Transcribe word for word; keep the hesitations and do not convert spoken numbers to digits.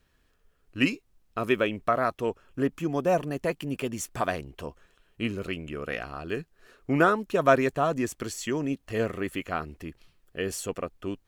Lì aveva imparato le più moderne tecniche di spavento, il ringhio reale, un'ampia varietà di espressioni terrificanti e soprattutto